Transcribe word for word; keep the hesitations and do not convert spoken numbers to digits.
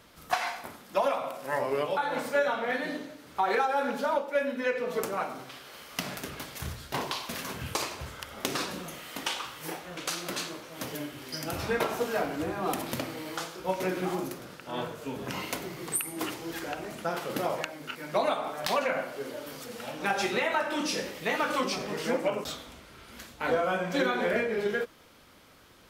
Dobra. Ani sve na meni, a ja radim samo prednjim direktom srčanom. Znači nema srljane, nema. Opred tribuna. A, tu. Tako, bravo. Dobro, može. Znači nema tuče, nema tuče. Ajde, ti radi.